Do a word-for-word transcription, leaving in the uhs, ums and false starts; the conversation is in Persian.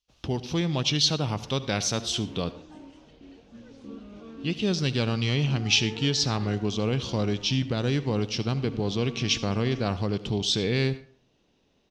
پورتفوی ماچه صد و هفتاد درصد سود داد. یکی از نگرانی‌های همیشگی سرمایه‌گذارهای خارجی برای وارد شدن به بازار کشورهای در حال توسعه